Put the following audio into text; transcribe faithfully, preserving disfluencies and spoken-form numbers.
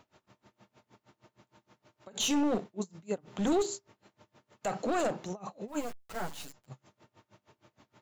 Почему у Сберплюс такое плохое качество?